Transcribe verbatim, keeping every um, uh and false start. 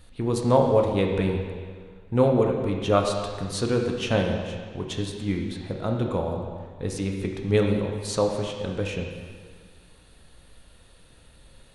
He was not what he had been, nor would it be just to consider the change which his views had undergone as the effect merely of selfish ambition.